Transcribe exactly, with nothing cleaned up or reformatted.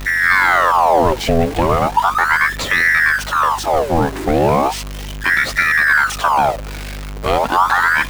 Reaching beginning of obtain an instrumental workforce. Understanding an instrument. And incoming